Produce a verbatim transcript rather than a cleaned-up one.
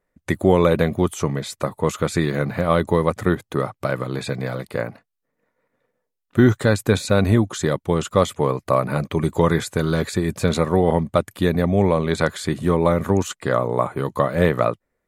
kuolleiden kutsumista, koska siihen he aikoivat ryhtyä päivällisen jälkeen. Pyyhkäistessään hiuksia pois kasvoiltaan hän tuli koristelleeksi itsensä ruohonpätkien ja mullan lisäksi jollain ruskealla, joka ei välttämättä